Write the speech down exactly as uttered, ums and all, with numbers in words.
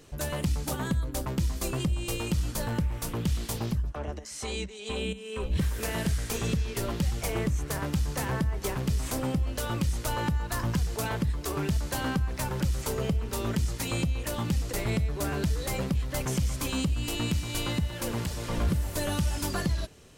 Ahora decidí, me retiro de esta batalla. Fundo mi espada, aguanto la daga profundo. Respiro, me entrego a la ley de existir. Pero ahora no vale